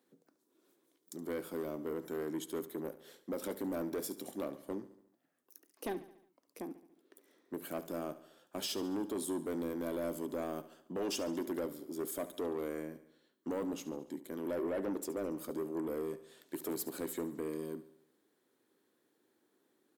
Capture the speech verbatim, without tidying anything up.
ואיך היה באמת להשתלב בהתחלה כמהנדסת תוכנה, נכון? כן, כן. מבחינת השונות הזו בין נהלי העבודה, ברור שהאנגלית אגב זה פקטור מאוד משמעותי, כן? אולי, אולי גם בצבא הם אחד יעברו לכתוב מסמכי אפיון ב...